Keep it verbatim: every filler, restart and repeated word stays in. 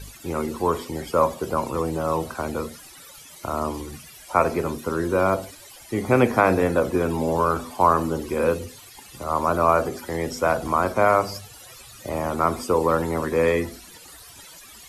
you know, your horse and yourself that don't really know kind of um, how to get them through that, you're going to kind of end up doing more harm than good. Um, I know I've experienced that in my past, and I'm still learning every day.